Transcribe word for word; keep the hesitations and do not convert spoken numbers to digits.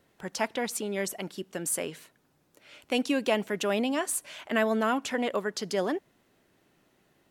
protect our seniors, and keep them safe. Thank you again for joining us, and I will now turn it over to Dylan.